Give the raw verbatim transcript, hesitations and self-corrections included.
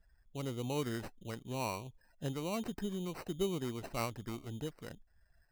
one of the motors went wrong, and the longitudinal stability was found to be indifferent.